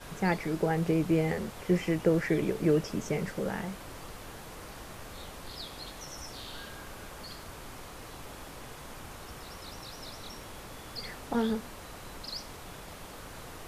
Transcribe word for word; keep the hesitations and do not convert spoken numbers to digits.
价值观这边就是都是有有体现出来。哇。